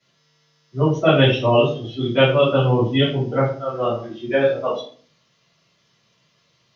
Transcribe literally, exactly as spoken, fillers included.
No obstant això, les facilitats de la tecnologia contrasten amb la rigidesa dels...